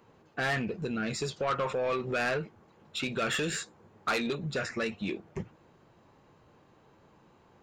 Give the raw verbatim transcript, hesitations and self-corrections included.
And the nicest part of all, Val, she gushes, I look just like you.